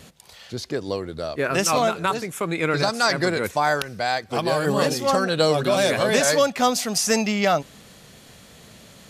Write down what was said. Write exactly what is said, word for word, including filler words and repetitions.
Just get loaded up. Yeah, this no, one, nothing this, from the internet. I'm not good, good at firing back, but I'm already ready. Turn it over. Oh, go ahead. Okay. This one comes from Cindy Young.